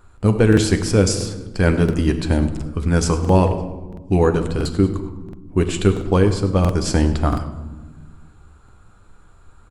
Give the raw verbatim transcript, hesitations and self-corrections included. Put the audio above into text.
No better success attended the attempt of Nesselbottle, Lord of Tezcuco, which took place about the same time.